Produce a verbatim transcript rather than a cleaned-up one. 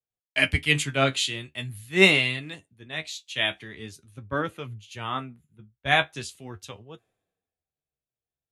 epic introduction, and then the next chapter is the birth of John the Baptist foretold. What?